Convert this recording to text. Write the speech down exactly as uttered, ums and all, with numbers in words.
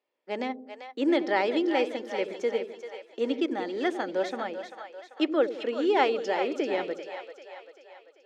മകന് ഇന്ന് driving licence ലഭിച്ചതിൽ എനിക്ക് നല്ല സന്തോഷമായി. ഇപ്പോൾ ഫ്രീ ആയി ഡ്രൈവ് ചെയ്യാൻ പറ്റും.